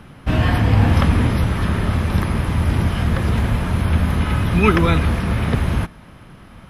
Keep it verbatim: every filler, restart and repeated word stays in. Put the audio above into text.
Muy bueno.